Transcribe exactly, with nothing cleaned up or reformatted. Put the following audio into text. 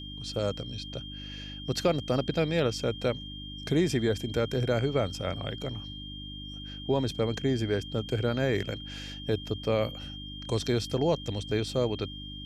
säätämistä. Mutta se kannattaa aina pitää mielessä, että kriisiviestintää tehdään hyvän sään aikana. Huomispäivän kriisiviestintää tehdään eilen. Et tota, koska jos sitä luottamusta ei ole saavutettu